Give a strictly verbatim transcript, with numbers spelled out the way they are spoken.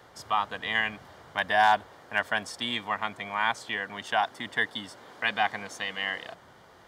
spot that Aaron, my dad, and our friend Steve were hunting last year, and we shot two turkeys right back in the same area.